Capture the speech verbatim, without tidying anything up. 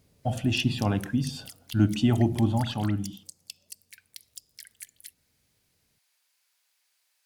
Enfléchi sur la cuisse, le pied reposant sur le lit.